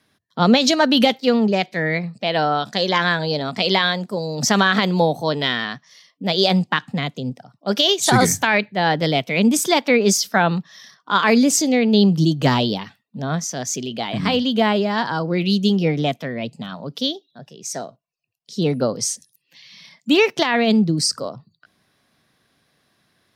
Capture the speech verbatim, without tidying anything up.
Oh, medyo mabigat yung letter, pero kailangan, you know, kailangan kong samahan mo ko na na i-unpack natin to. Okay? So Sige. I'll start the the letter. And this letter is from uh, our listener named Ligaya. No? So si Ligaya. Mm-hmm. Hi Ligaya, uh, we're reading your letter right now. Okay? Okay, so here goes. Dear Clara and Dusko,